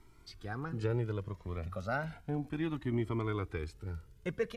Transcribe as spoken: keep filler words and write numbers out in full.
Si chiama? Gianni della Procura. Che cos'ha? È un periodo che mi fa male la testa. E perché